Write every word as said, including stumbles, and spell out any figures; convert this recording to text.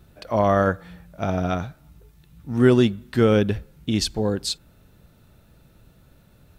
are uh, really good esports